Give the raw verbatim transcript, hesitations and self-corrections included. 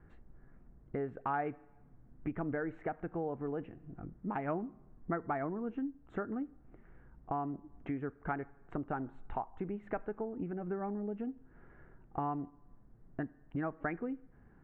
is I become very skeptical of religion. My own, my, my own religion, certainly. Um, Jews are kind of sometimes taught to be skeptical even of their own religion. Um, and, you know, frankly,